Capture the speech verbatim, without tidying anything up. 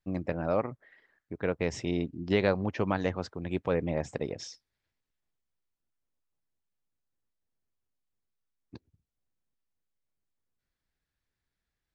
un entrenador, yo creo que sí llega mucho más lejos que un equipo de mega estrellas.